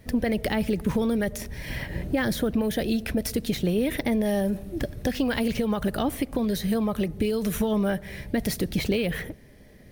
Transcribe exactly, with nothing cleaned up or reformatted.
Toen ben ik eigenlijk begonnen met ja, een soort mozaïek met stukjes leer. En uh, d- dat ging me eigenlijk heel makkelijk af. Ik kon dus heel makkelijk beelden vormen met de stukjes leer.